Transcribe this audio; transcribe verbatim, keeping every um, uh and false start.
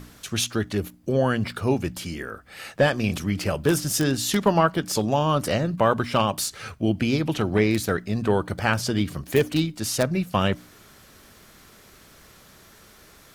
restrictive orange COVID tier. That means retail businesses, supermarkets, salons, and barbershops will be able to raise their indoor capacity from fifty to seventy-five